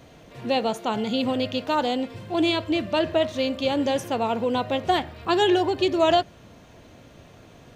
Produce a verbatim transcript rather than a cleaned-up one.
व्यवस्था नहीं होने के कारण उन्हें अपने बल पर ट्रेन के अंदर सवार होना पड़ता है। अगर लोगों के द्वारा